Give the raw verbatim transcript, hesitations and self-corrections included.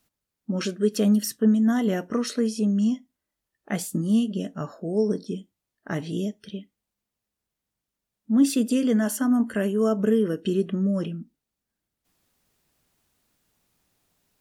Может быть, они вспоминали о прошлой зиме, о снеге, о холоде, о ветре. Мы сидели на самом краю обрыва перед морем.